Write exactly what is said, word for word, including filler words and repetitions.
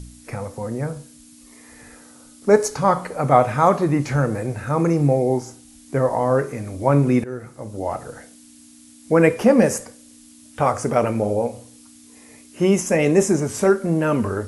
California. Let's talk about how to determine how many moles there are in one liter of water. When a chemist talks about a mole, he's saying this is a certain number